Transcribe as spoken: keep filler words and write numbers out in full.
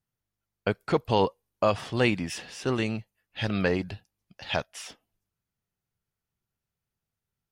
A couple of ladies selling handmade hats.